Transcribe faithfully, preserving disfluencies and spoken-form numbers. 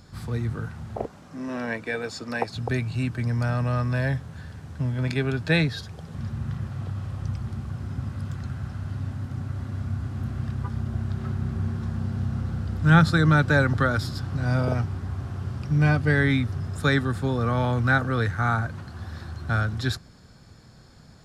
flavor. Alright, got us a nice big heaping amount on there. I'm going to give it a taste. Honestly, I'm not that impressed. Uh, not very flavorful at all, not really hot. Uh, just